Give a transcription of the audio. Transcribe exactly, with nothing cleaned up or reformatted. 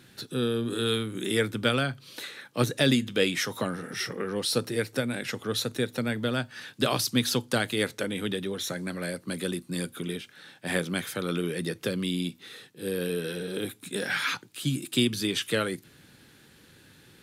ért bele, az elitbe is sokan rosszat értenek, sok rosszat értenek bele, de azt még szokták érteni, hogy egy ország nem lehet meg elit nélkül, és ehhez megfelelő egyetemi képzés kell.